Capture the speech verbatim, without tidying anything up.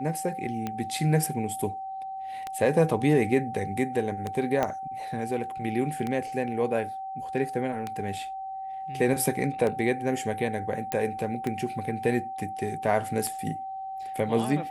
نفسك اللي بتشيل نفسك من وسطهم. ساعتها طبيعي جدا جدا لما ترجع انا عايز اقول لك مليون في المية تلاقي ان الوضع مختلف تماما عن وانت ماشي. مم. تلاقي نفسك انت بجد ده مش مكانك بقى، انت انت ممكن تشوف مكان تاني ت- ت- تعرف ناس فيه. فاهم ما اعرف. قصدي؟